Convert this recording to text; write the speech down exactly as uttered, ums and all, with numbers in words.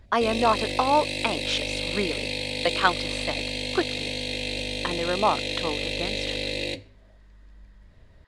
I am not at all anxious, really, the Countess said, quickly, and the remark told against her.